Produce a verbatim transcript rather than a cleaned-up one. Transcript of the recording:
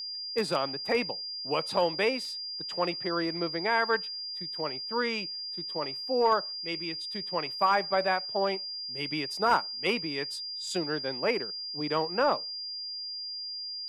is on the table. What's home base? The twenty period moving average, two twenty-three, two twenty-four. Maybe it's two twenty-five by that point. Maybe it's not. Maybe it's sooner than later. We don't know.